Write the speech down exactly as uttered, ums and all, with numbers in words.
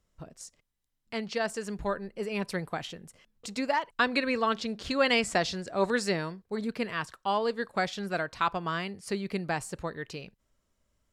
puts. And just as important is answering questions. To do that, I'm going to be launching Q and A sessions over Zoom where you can ask all of your questions that are top of mind so you can best support your team.